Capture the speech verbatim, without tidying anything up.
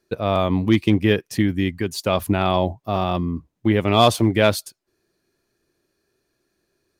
um, we can get to the good stuff now. Um, we have an awesome guest